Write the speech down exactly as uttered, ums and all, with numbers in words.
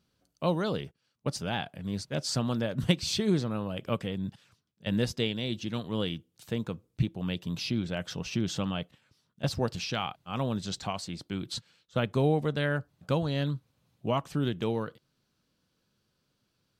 oh, really? What's that? And he's, that's someone that makes shoes. And I'm like, okay. And in this day and age, you don't really think of people making shoes, actual shoes. So I'm like, that's worth a shot. I don't want to just toss these boots. So I go over there, go in, walk through the door.